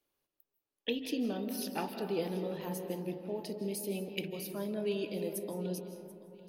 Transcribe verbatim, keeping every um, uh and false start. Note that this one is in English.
Eighteen months after the animal has been reported missing, it was finally in its owner's